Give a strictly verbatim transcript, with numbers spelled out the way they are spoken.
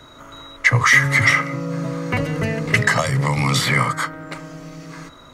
Çok şükür bir kaybımız yok.